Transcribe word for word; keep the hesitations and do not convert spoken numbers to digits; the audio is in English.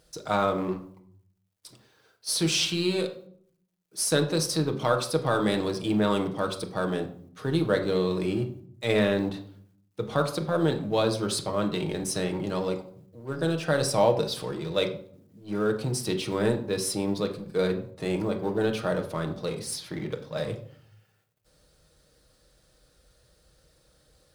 Um, so she sent this to the Parks Department, was emailing the Parks Department pretty regularly, and the Parks Department was responding and saying, you know, like, we're going to try to solve this for you. Like, you're a constituent. This seems like a good thing. Like, we're going to try to find place for you to play.